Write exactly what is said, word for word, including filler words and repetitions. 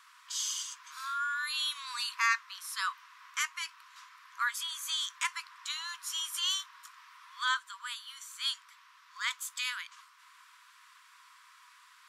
extremely happy. So, Epic, or Z Z, Epic Dude Z Z, love the way you think. Let's do it.